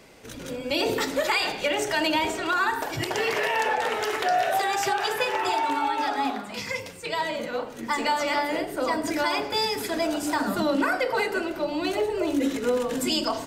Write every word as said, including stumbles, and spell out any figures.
です。はい、よろしくお願いします。それ初期設定のままじゃないの？違うよ。違うやつ。ちゃんと変えてそれにしたの。そう、なんで変えたのか思い出せないんだけど。次行こう。